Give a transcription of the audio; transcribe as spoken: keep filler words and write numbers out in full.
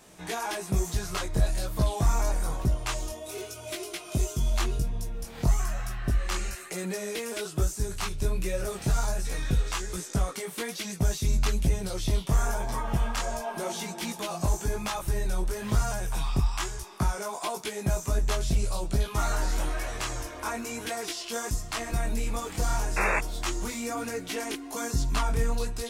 Guys move just like the F O I. In the hills, but still keep them ghetto ties. Was talking Frenchies, but she thinking Ocean Prime. No, she keep her open mouth and open mind. I don't open up a door, she open mine. I need less stress and I need more ties. We on a jet quest, mobbing with the